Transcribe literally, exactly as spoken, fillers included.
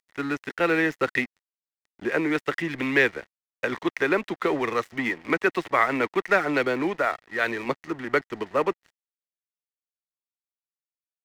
الاستقالة لا يستقيل، لأنه يستقيل من ماذا؟ الكتلة لم تكون رسميا. متى تصبح عندنا كتلة؟ عندما نودع يعني المطلب اللي بكتب بالضبط